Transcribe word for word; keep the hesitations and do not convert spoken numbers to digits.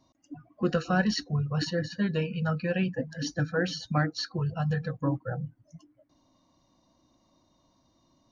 Kudafari School was yesterday inaugurated as the first smart school under the program.